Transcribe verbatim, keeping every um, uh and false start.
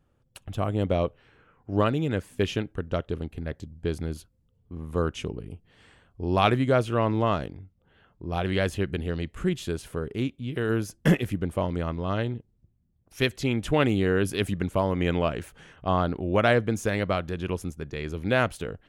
I'm talking about running an efficient, productive, and connected business virtually. A lot of you guys are online. A lot of you guys have been hearing me preach this for eight years if you've been following me online, fifteen, twenty years if you've been following me in life, on what I have been saying about digital since the days of Napster.